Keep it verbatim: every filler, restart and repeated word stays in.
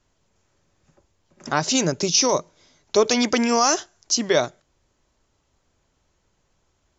афина ты че то то не поняла тебя